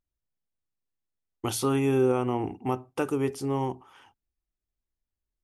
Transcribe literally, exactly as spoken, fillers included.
まあ、そういう、あの、全く別の